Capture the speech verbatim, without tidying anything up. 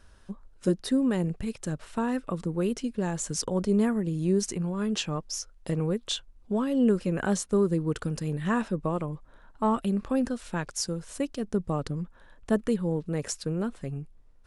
The two men picked up five of the weighty glasses ordinarily used in wine shops, and which, while looking as though they would contain half a bottle, are in point of fact so thick at the bottom that they hold next to nothing.